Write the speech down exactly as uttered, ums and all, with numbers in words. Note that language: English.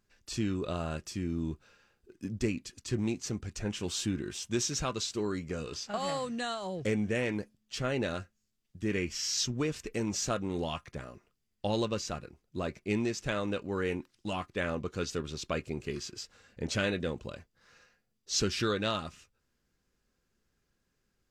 to uh, to date, to meet some potential suitors. This is how the story goes. Oh, no. And then China did a swift and sudden lockdown. All of a sudden, like in this town that we're in, lockdown because there was a spike in cases. And China don't play. So sure enough,